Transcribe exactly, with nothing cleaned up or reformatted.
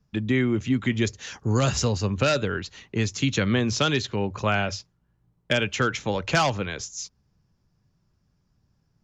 to do if you could just rustle some feathers is teach a men's Sunday school class at a church full of Calvinists.